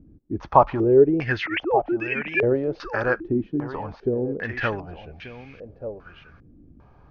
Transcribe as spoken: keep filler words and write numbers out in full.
its popularity, history, popularity, various adaptations on film and television.